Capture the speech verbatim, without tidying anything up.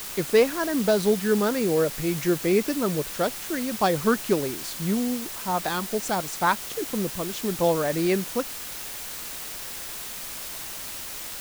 If they had embezzled your money or paid your faith in them with treachery, by Hercules, you have ample satisfaction from the punishment already inflicted.